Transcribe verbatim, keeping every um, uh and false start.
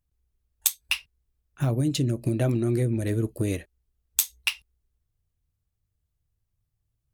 Ahabw'enki nokunda munonga ebimuri ebirikwera?